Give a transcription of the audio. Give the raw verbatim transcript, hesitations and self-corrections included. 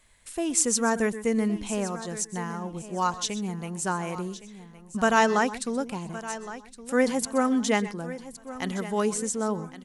Face is rather thin and pale just now with watching and anxiety, but I like to look at it, for it has grown gentler, and her voice is lower.